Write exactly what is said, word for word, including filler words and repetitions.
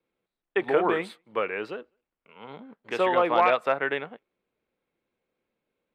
It could Lords. be. But is it? Mm, guess so, you're going like, to find why, out Saturday night.